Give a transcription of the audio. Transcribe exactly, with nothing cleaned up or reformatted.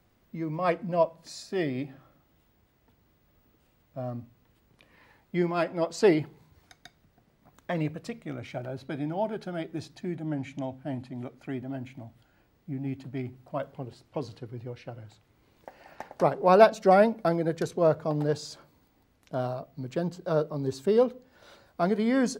you might not see, um, you might not see any particular shadows, but in order to make this two-dimensional painting look three-dimensional, you need to be quite pos positive with your shadows. Right, while that's drying, I'm going to just work on this uh, magenta, uh, on this field. I'm going to use